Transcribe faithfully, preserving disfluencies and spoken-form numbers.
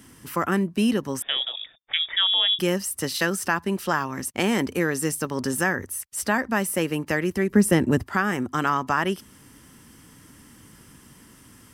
for unbeatable gifts to show-stopping flowers and irresistible desserts. Start by saving thirty-three percent with Prime on all body